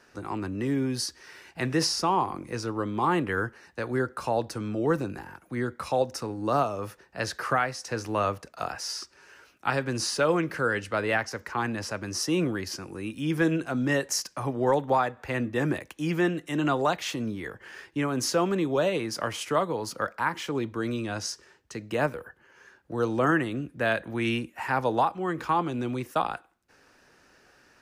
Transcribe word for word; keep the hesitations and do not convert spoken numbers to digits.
on the news. And this song is a reminder that we are called to more than that. We are called to love as Christ has loved us. I have been so encouraged by the acts of kindness I've been seeing recently, even amidst a worldwide pandemic, even in an election year. You know, in so many ways, our struggles are actually bringing us together. We're learning that we have a lot more in common than we thought.